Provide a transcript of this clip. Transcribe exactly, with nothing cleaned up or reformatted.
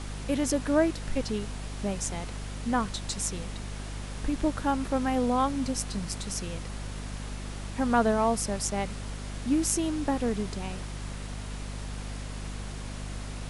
"It is a great pity," they said, "not to see it. People come from a long distance to see it." Her mother also said, "You seem better today."